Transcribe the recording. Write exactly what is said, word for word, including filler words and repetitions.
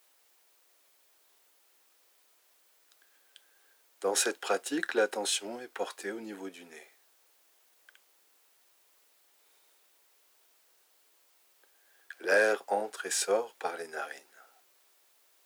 Dans cette pratique, l'attention est portée au niveau du nez. L'air entre et sort par les narines.